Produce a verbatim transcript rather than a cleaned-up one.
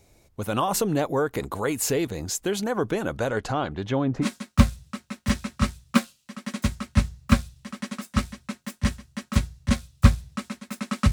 With an awesome network and great savings, there's never been a better time to join T.